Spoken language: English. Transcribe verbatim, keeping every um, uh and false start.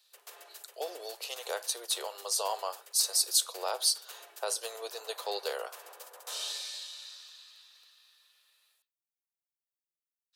All volcanic activity on Mazama since its collapse has been within the caldera.